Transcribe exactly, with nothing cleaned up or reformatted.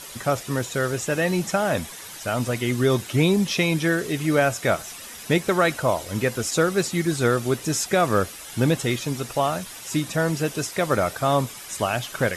customer service at any time. Sounds like a real game changer if you ask us. Make the right call and get the service you deserve with Discover. Limitations apply. See terms at discover.com slash credit.